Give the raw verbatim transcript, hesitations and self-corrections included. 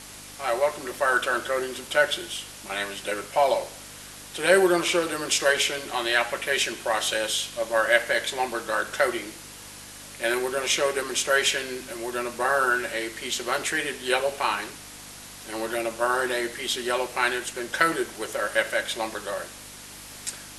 Hi, welcome to Fireturn Coatings of Texas. My name is David Paulo. Today we're going to show a demonstration on the application process of our F X Lumber Guard coating. And then we're going to show a demonstration and we're going to burn a piece of untreated yellow pine. And we're going to burn a piece of yellow pine that's been coated with our F X Lumber Guard.